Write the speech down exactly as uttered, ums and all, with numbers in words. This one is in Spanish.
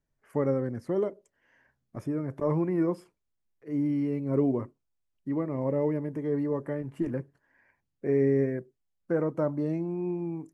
fuera de Venezuela, ha sido en Estados Unidos y en Aruba. Y bueno, ahora obviamente que vivo acá en Chile, eh, pero también